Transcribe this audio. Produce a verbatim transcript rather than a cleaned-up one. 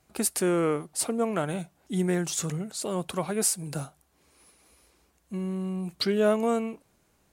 팟캐스트 설명란에 이메일 주소를 써놓도록 하겠습니다. 음, 분량은